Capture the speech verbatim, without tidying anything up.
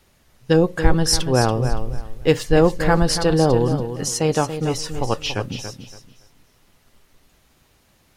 Thou comest well. If thou comest alone, say of misfortunes.